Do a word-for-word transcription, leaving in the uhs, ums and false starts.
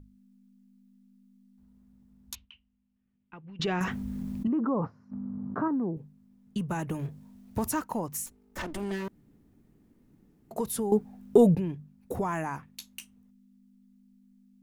Abuja, Lagos, Kano, Ibadan, Port Harcourt, Kaduna, Sokoto, Ogun, Kwara.